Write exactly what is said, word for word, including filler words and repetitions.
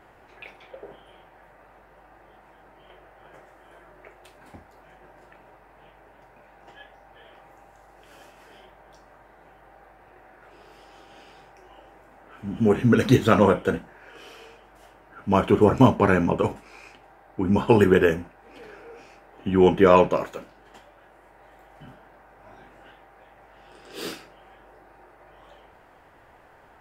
Voisin melkein sanoa, että ne maistuisi varmaan paremmalta kuin malliveden juonti altaasta.